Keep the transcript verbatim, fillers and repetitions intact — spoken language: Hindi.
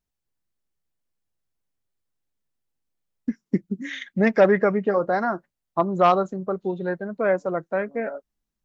नहीं, कभी कभी क्या होता है ना, हम ज्यादा सिंपल पूछ लेते हैं ना तो ऐसा लगता है कि